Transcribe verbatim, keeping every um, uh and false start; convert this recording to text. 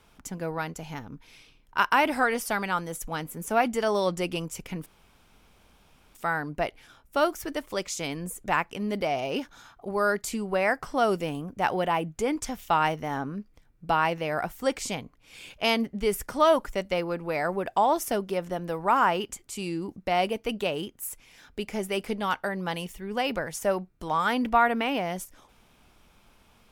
to go run to him. I- I'd heard a sermon on this once, and so I did a little digging to confirm. But folks with afflictions back in the day were to wear clothing that would identify them by their affliction. And this cloak that they would wear would also give them the right to beg at the gates because they could not earn money through labor. So blind Bartimaeus